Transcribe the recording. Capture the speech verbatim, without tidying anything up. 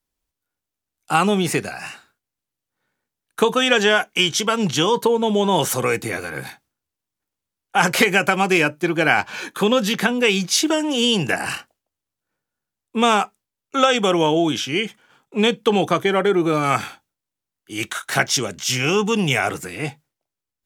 あの店だ。ここいらじゃ一番上等のものを揃えてやがる。明け方までやってるからこの時間が一番いいんだ。まあライバルは多いしネットもかけられるが行く価値は十分にあるぜ。